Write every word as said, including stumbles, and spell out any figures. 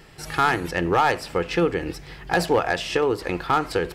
kinds and rides for children, as well as shows and concerts